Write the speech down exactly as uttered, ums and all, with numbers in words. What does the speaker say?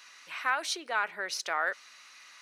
how she got her start,